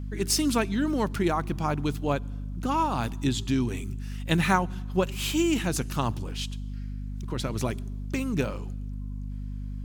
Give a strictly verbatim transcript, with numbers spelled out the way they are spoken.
It seems like you're more preoccupied with what God is doing and how what he has accomplished. Of course, I was like, bingo.